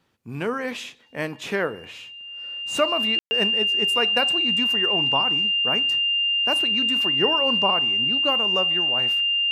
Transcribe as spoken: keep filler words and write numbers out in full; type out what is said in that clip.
Nourish and cherish. Some of you, and it's it's like that's what you do for your own body, right? That's what you do for your own body, and you got to love your wife